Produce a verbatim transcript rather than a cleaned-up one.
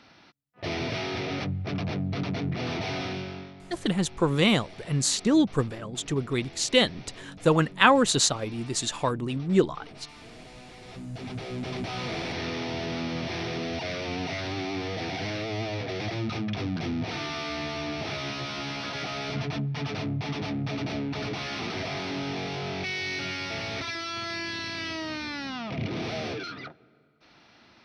Method has prevailed, and still prevails to a great extent, though in our society this is hardly realized.